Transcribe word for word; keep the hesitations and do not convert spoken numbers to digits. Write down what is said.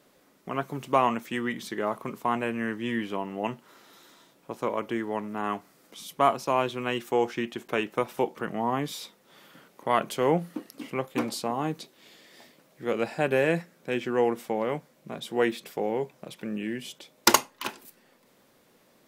When I come to buy one a few weeks ago, I couldn't find any reviews on one, so I thought I'd do one now. It's about the size of an A four sheet of paper, footprint wise. Quite tall. If you look inside, you've got the head here, there's your roll of foil, that's waste foil, that's been used.